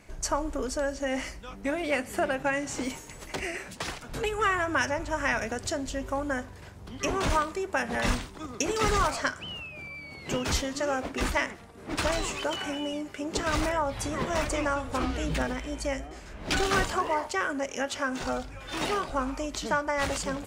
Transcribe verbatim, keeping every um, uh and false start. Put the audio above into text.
冲突是不是？因为颜色的关系。另外呢，马战车还有一个政治功能，因为皇帝本人一定会到场主持这个比赛，所以许多平民平常没有机会见到皇帝表达意见，就会透过这样的一个场合，让皇帝知道大家的想